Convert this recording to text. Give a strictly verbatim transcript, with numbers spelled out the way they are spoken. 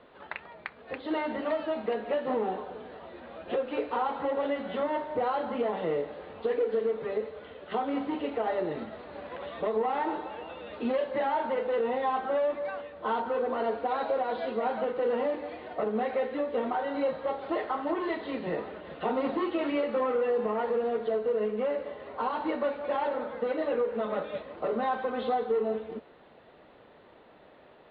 पिछले दिनों से गदगद हूं क्योंकि आप लोगों ने जो प्यार दिया है जगह जगह पे, हम इसी के कायल हैं। भगवान ये प्यार देते रहे, आप लोग आप लोग हमारा साथ और आशीर्वाद देते रहे। और मैं कहती हूँ कि हमारे लिए सबसे अमूल्य चीज है, हम इसी के लिए दौड़ रहे, भाग रहे और चलते रहेंगे। आप ये बस प्यार देने में रोकना मत। और मैं आपको विश्वास देना